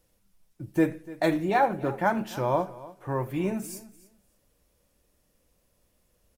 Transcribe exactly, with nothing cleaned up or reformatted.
The Eliar do Camcho province